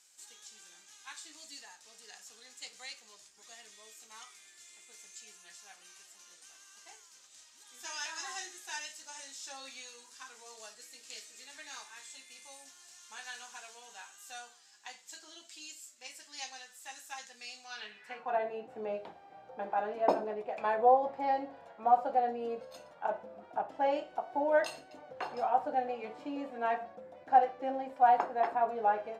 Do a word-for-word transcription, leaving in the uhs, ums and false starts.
Stick cheese in them. Actually, we'll do that. We'll do that. So we're going to take a break and we'll, we'll go ahead and roast them out and put some cheese in there so that way you get some good stuff. Okay? So I went ahead and decided to go ahead and show you how to roll one just in case. Because you never know. Actually, people might not know how to roll that. So I took a little piece. Basically, I'm going to set aside the main one and take what I need to make my empanadillas. I'm going to get my roll pin. I'm also going to need a, a plate, a fork. You're also going to need your cheese, and I've cut it thinly sliced because that's how we like it.